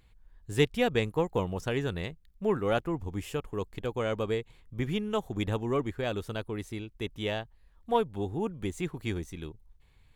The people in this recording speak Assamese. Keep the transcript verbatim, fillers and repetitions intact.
যেতিয়া বেংকৰ কৰ্মচাৰীজনে মোৰ ল'ৰাটোৰ ভৱিষ্যত সুৰক্ষিত কৰাৰ বাবে বিভিন্ন সুবিধাবোৰৰ বিষয়ে আলোচনা কৰিছিল তেতিয়া মই বহুত বেছি সুখী হৈছিলোঁ।